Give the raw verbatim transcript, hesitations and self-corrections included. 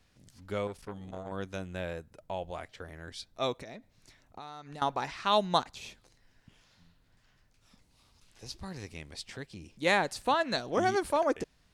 go for more than the All Black trainers. Okay. Um, now, by how much? This part of the game is tricky. Yeah, it's fun, though. We're having fun with it.